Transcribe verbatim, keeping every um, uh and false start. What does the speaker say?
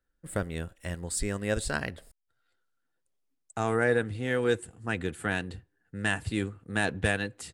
from you, and we'll see you on the other side. All right, I'm here with my good friend, Matthew, Matt Bennett.